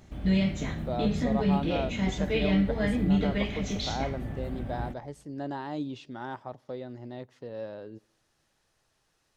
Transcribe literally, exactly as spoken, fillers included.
노약자 فبصراحة 임산부에게 أنا بشكل يومي 좌석을 بحس إن 양보하는 أنا 미덕을 بخش في 가집시다. عالم تاني، ب- بحس إن أنا عايش معاه حرفيا هناك في